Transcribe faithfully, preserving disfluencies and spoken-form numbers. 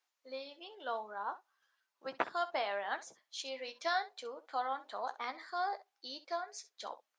Leaving Laura with her parents, she returned to Toronto and her Eaton's job.